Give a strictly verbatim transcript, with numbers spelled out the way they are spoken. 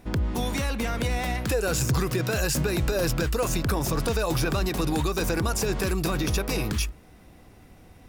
Uwielbiam je. Teraz w grupie P S B i P S B Profi komfortowe ogrzewanie podłogowe Thermacell Therm dwadzieścia pięć.